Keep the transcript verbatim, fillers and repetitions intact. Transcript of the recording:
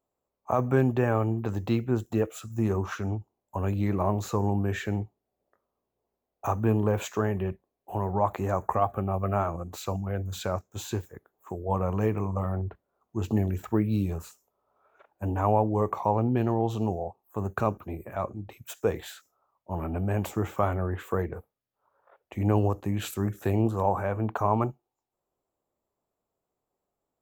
I've been down to the deepest depths of the ocean on a year-long solo mission. I've been left stranded on a rocky outcropping of an island somewhere in the South Pacific for what I later learned was nearly three years. And now I work hauling minerals and ore for the company out in deep space on an immense refinery freighter. Do you know what these three things all have in common?